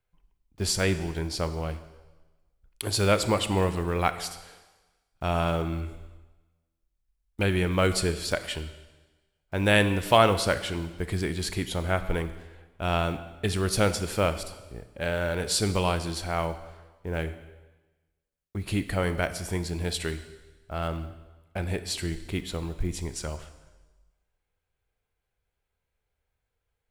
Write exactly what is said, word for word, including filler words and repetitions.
disabled in some way. And so that's much more of a relaxed, um, maybe emotive section. And then the final section, because it just keeps on happening, um, is a return to the first. And it symbolizes how, you know, we keep coming back to things in history, um, and history keeps on repeating itself.